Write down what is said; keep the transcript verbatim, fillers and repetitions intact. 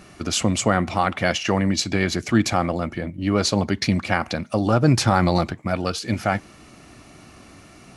For the Swim Swam podcast, joining me today is a three-time Olympian, U S Olympic team captain, eleven-time Olympic medalist. In fact,